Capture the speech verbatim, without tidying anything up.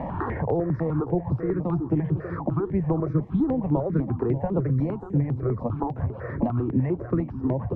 Und äh, wir fokussieren uns natürlich auf etwas, wo wir schon vierhundert Mal darüber geredet haben, aber jetzt wird es wirklich Fakt. Nämlich Netflix macht